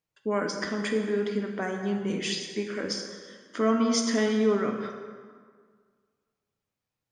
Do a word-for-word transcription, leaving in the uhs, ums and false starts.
was contributed by English speakers from Eastern Europe.